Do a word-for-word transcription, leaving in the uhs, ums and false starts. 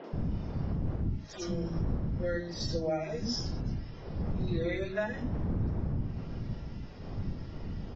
Some words to the wise. You agree with that?